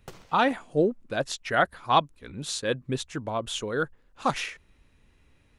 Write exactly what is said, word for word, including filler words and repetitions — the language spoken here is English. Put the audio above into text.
"I hope that's Jack Hopkins," said Mister Bob Sawyer. "Hush!"